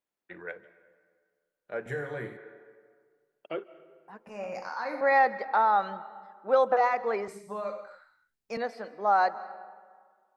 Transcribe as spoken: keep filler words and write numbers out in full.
read? Uh, Jerry Lee. Uh, okay, I read um, Will Bagley's book, Innocent Blood,